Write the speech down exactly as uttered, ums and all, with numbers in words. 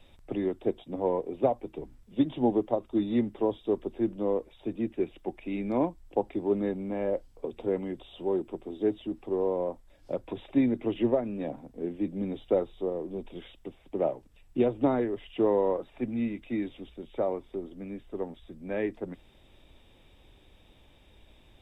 пріоритетного запиту. В іншому випадку їм просто потрібно сидіти спокійно, поки вони не отримують свою пропозицію про постійне проживання від Міністерства внутрішніх справ. Я знаю, що сім'ї, які зустрічалися з міністром в Сіднеї, там